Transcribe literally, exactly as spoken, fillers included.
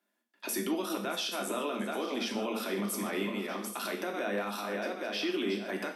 הסידור החדש עזר לה מאוד לשמור על חיים עצמאיים, אך הייתה בעיה אחת, שירלי הייתה